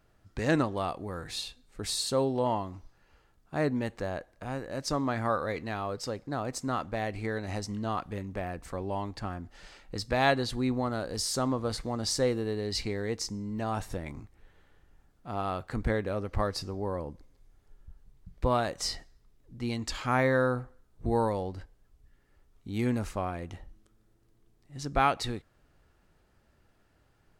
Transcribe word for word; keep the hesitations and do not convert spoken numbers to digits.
been a lot worse for so long. I admit that. I, that's on my heart right now. It's like, no, it's not bad here, and it has not been bad for a long time. As bad as we want to, as some of us want to say that it is here, it's nothing uh, compared to other parts of the world. But the entire world unified is about to